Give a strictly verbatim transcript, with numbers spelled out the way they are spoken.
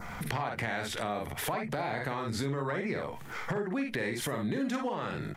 Podcast of Fight Back on Zoomer Radio. Heard weekdays from noon to one.